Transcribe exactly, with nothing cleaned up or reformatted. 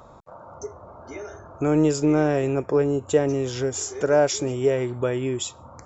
ну не знаю инопланетяне же страшные я их боюсь